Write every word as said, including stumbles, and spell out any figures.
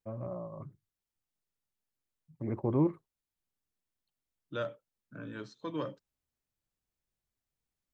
آه، الإكوادور. لا، يعني بس خد وقت.